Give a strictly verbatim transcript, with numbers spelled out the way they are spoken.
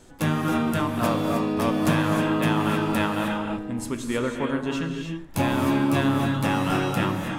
Down, up, down, up, up, up, down, down, up, down, up. And switch to the other chord transition. Down, down, down, up, down.